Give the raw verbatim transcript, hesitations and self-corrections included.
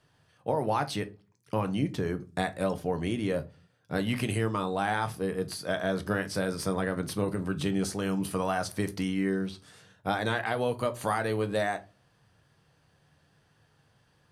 or watch it on YouTube at L four Media. Uh, you can hear my laugh. It's, as Grant says, it sounds like I've been smoking Virginia Slims for the last fifty years. Uh, and I, I woke up Friday with that.